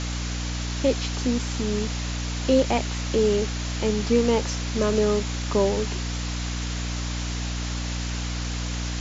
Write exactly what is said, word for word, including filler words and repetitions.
H T C, A X A, and Dumex Mamil Gold.